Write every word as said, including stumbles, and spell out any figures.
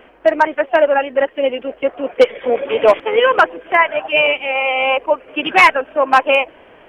per manifestare per la liberazione di tutti e tutte subito. In Roma succede che, eh, ti ripeto, insomma, che